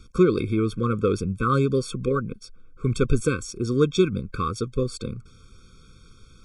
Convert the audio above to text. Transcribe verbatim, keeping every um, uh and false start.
Clearly, he was one of those invaluable subordinates whom to possess is a legitimate cause of boasting.